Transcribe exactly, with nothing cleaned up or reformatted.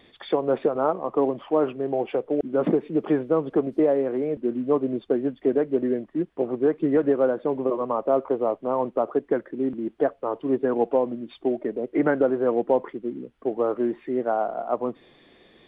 discussion nationale. Encore une fois, je mets mon chapeau dans ce cas-ci de président du comité aérien de l'Union des municipalités du Québec, de l'U M Q, pour vous dire qu'il y a des relations gouvernementales présentement. On est en train de calculer les pertes dans tous les aéroports municipaux au Québec et même dans les aéroports privés là, pour euh, réussir à avoir une